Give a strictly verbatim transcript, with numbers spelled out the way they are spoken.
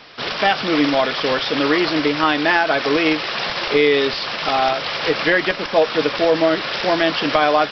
fast-moving water source, and the reason behind that, I believe, is uh, it's very difficult for the aforementioned biological